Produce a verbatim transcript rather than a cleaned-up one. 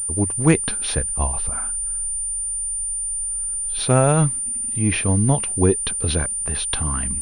would wit, said Arthur. Sir, ye shall not wit as at this time,